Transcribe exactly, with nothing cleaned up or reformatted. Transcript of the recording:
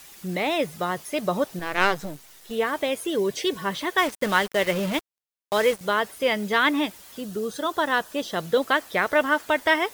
मैं इस बात से बहुत नाराज हूँ कि आप ऐसी ओछी भाषा का इस्तेमाल कर रहे हैं और इस बात से अनजान हैं कि दूसरों पर आपके शब्दों का क्या प्रभाव पड़ता है।